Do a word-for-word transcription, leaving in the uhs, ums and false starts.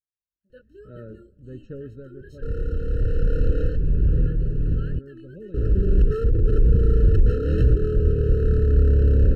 Uh, they chose that reclaimed. The Holy